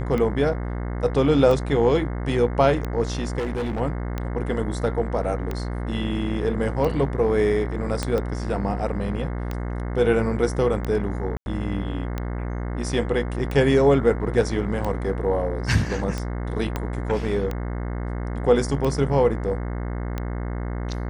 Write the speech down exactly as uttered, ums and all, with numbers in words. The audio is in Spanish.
Colombia, a todos los lados que voy, pido pie o cheesecake de limón porque me gusta compararlos. Y el mejor lo probé en una ciudad que se llama Armenia, pero era en un restaurante de lujo. Y, y siempre he querido volver porque ha sido el mejor que he probado. Es lo más rico que he comido. ¿Y cuál es tu postre favorito?